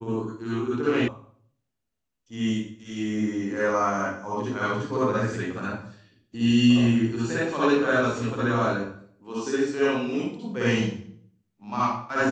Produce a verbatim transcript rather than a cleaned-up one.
eu, eu também, que, que ela é auditora da Receita, né? E eu sempre falei para ela assim, eu falei, olha, vocês ganham muito bem, mas